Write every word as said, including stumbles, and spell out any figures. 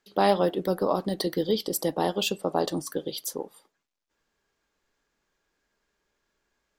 Bayreuth übergeordnete Gericht ist der Bayerische Verwaltungsgerichtshof.